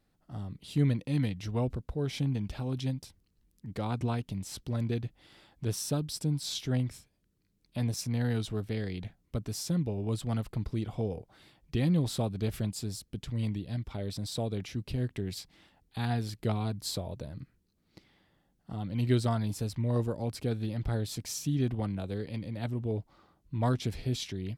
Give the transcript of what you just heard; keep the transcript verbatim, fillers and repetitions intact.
um, human image, well-proportioned, intelligent, godlike, and splendid. The substance, strength, and the scenarios were varied, but the symbol was one of complete whole. Daniel saw the differences between the empires and saw their true characters as God saw them. Um, and he goes on and he says, moreover, altogether the empires succeeded one another in inevitable march of history,